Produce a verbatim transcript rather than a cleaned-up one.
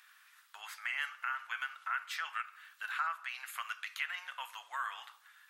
both men and women and children, that have been from the beginning of the world,